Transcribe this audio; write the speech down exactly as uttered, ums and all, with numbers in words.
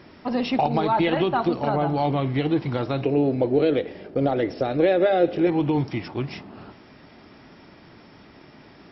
Ho mai pierdut, ho mai pierdut, fiindcă am stat în lui Măgurele în Alexandria, avea celebrul domn Fișcuci.